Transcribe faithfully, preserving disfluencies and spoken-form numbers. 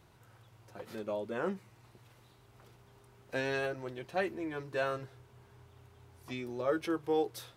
Tighten it all down. And when you're tightening them down, the larger bolt